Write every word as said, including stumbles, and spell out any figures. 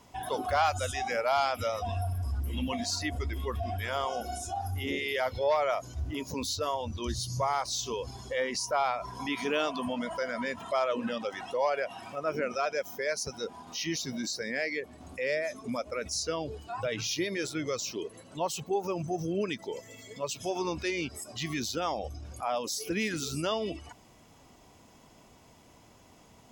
tocada, liderada no município de Porto União, e agora, em função do espaço, é, está migrando momentaneamente para a União da Vitória, mas na verdade a festa do Xiste do Steinegger é uma tradição das Gêmeas do Iguaçu. Nosso povo é um povo único, nosso povo não tem divisão, os trilhos não